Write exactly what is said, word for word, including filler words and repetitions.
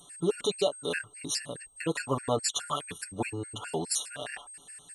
Look to get there, he said. Look at one month's time if wind holds fair.